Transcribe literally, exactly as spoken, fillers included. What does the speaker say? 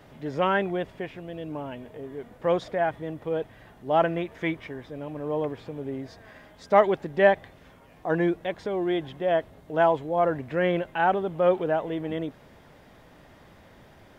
designed with fishermen in mind. Pro staff input, a lot of neat features, and I'm going to roll over some of these. Start with the deck. Our new Exo Ridge deck allows water to drain out of the boat without leaving any